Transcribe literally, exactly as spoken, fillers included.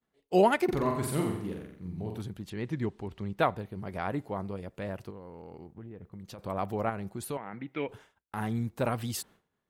O anche per una questione, vuol dire, molto semplicemente di opportunità, perché magari quando hai aperto, vuol dire, cominciato a lavorare in questo ambito, hai intravisto